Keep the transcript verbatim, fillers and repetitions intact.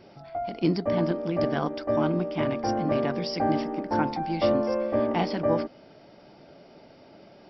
had independently developed quantum mechanics and made other significant contributions, as had Wolfgang